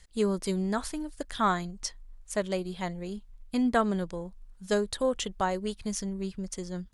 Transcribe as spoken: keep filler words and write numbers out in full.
"You will do nothing of the kind," said Lady Henry, indomitable, though tortured by weakness and rheumatism.